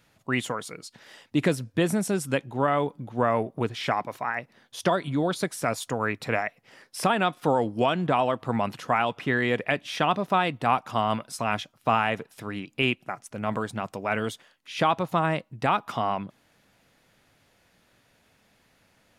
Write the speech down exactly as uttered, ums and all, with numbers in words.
resources, because businesses that grow, grow with Shopify. Start your success story today. Sign up for a one dollar per month trial period at shopify.com slash 538. That's the numbers, not the letters. Shopify dot com.